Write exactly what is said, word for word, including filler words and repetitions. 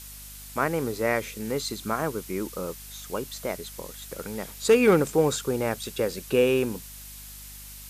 My name is Ash, and this is my review of Swipe Status Bar, starting now. Say you're in a full screen app such as a game,